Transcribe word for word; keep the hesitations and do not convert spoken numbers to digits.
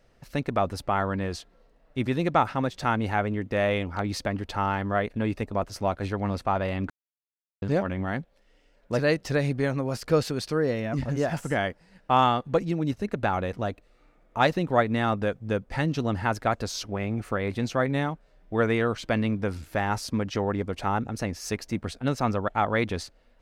think about this, Byron, is if you think about how much time you have in your day and how you spend your time, right? I know you think about this a lot because you're one of those five a.m. this yep. morning, right? Like, today, today being on the West Coast, it was three a.m. Yes. Okay. Uh, but you know, when you think about it, like, I think right now that the pendulum has got to swing for agents right now, where they are spending the vast majority of their time. I'm saying sixty percent. I know it sounds outrageous.